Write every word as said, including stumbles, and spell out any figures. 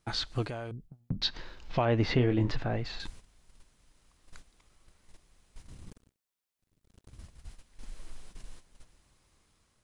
will go out via the serial interface.